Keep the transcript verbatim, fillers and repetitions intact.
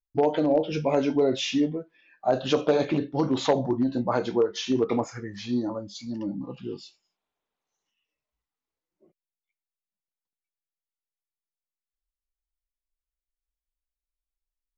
boca no alto de Barra de Guaratiba, aí tu já pega aquele pôr do sol bonito em Barra de Guaratiba, toma uma cervejinha lá em cima, é maravilhoso.